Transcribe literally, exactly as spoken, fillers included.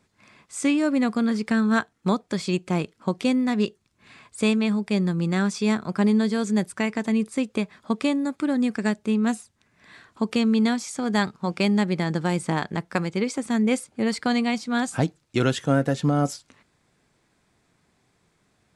水曜日のこの時間はもっと知りたい保険ナビ。生命保険の見直しやお金の上手な使い方について保険のプロに伺っています。保険見直し相談保険ナビのアドバイザー中亀照久さんです。よろしくお願いします。はい、よろしくお願いいたします。